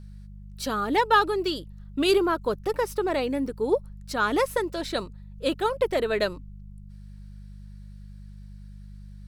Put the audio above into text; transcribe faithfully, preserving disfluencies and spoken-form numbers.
చాలా బాగుంది! మీరు మా కొత్త కస్టమర్ అయినందుకు చాలా సంతోషం. ఎకౌంటు తెరవడం